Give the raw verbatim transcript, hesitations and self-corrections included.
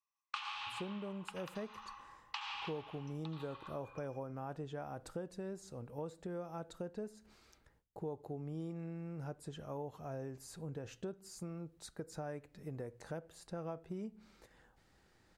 Entzündungseffekt. Kurkumin wirkt auch bei rheumatischer Arthritis und Osteoarthritis. Kurkumin hat sich auch als unterstützend gezeigt in der Krebstherapie.